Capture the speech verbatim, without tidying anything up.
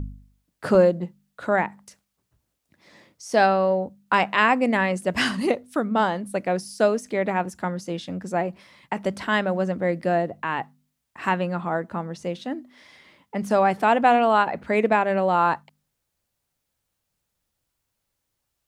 could correct. So I agonized about it for months. Like I was so scared to have this conversation because I, at the time, I wasn't very good at having a hard conversation. And so I thought about it a lot. I prayed about it a lot.